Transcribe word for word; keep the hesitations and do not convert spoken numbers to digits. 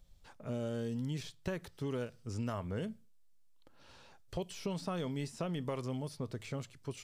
e, niż te, które znamy. Potrząsają miejscami bardzo mocno te książki,